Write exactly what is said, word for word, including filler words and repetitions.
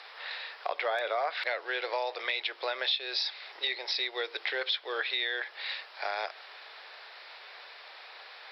I'll dry it off. Got rid of all the major blemishes. You can see where the drips were here. Uh,